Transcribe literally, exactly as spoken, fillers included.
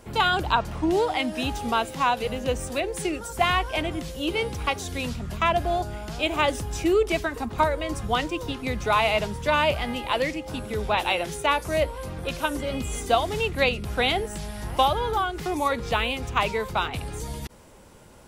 Found a pool and beach must-have. It is a swimsuit sack and it is even touchscreen compatible. It has two different compartments, one to keep your dry items dry and the other to keep your wet items separate. It comes in so many great prints. Follow along for more giant tiger finds.